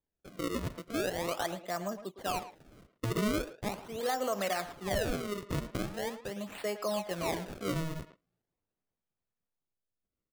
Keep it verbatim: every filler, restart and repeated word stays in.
a los que hemos escuchado. Así la aglomeración, no sé, como que no.